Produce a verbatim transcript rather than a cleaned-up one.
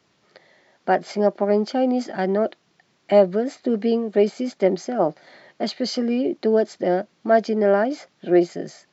But Singaporean Chinese are not averse to being racist themselves, especially towards the marginalised races.